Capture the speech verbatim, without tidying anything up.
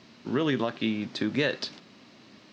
really lucky to get.